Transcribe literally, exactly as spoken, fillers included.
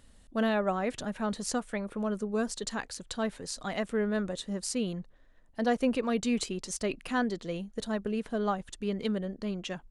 When I arrived, I found her suffering from one of the worst attacks of typhus I ever remember to have seen, and I think it my duty to state candidly that I believe her life to be in imminent danger.